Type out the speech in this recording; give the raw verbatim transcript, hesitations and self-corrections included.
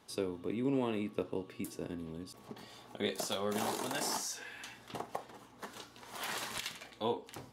So, but you wouldn't want to eat the whole pizza anyways. Okay, so we're gonna open this. Oh,